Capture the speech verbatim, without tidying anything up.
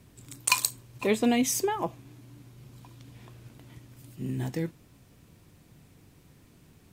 There's a nice smell. Another